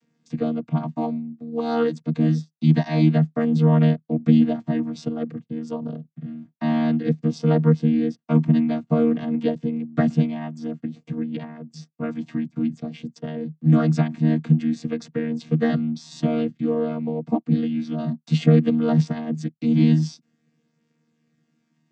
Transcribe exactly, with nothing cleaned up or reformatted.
to go on the platform? Well, it's because either A, their friends are on it, or B, their favourite celebrity is on it. Mm. And if the celebrity is opening their phone and getting betting ads every three ads, or every three tweets, I should say, not exactly a conducive experience for them. So if you're a more popular user, to show them less ads, it is